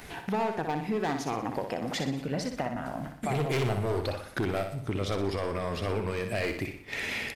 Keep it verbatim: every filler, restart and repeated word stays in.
valtavan hyvän saunakokemuksen, niin kyllä se tämä on. Ilman muuta. Kyllä, kyllä savusauna on saunojen äiti.